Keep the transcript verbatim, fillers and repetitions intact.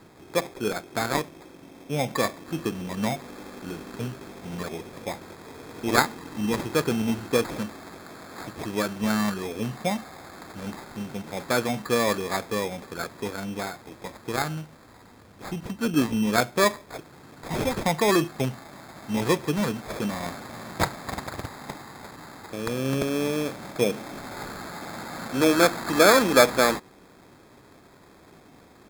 porte la paresse, ou encore plus communément le pont numéro trois. Et là, il y a tout ça comme une hésitation. Si tu vois bien le rond-point, même si tu ne comprends pas encore le rapport entre la Poranga et Porcelane, si tu peux deviner la porte, tu cherches encore le pont. Mais reprenons le dictionnaire. Et... pont. Le masculin ou la femme?